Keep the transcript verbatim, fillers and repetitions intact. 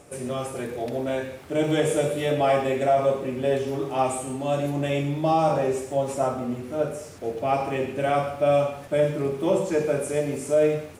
noastre comune trebuie să fie mai degrabă prilejul asumării unei mari responsabilități, o patrie dreaptă pentru toți cetățenii săi,